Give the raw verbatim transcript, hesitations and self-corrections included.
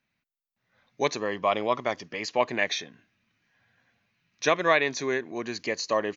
What's up, everybody? Welcome back to Baseball Connection. Jumping right into it, we'll just get started